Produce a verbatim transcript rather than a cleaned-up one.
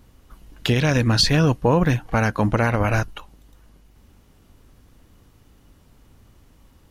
que era demasiado pobre para comprar barato.